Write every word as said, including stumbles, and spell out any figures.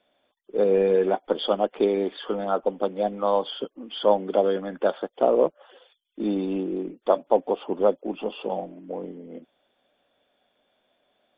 eh, las personas que suelen acompañarnos son gravemente afectados y tampoco sus recursos son muy